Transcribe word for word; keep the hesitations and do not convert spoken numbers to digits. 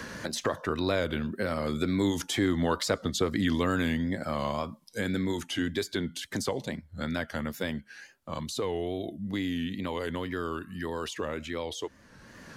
instructor-led, and uh, the move to more acceptance of e-learning uh, and the move to distant consulting and that kind of thing. Um, so we, you know, I know your your strategy also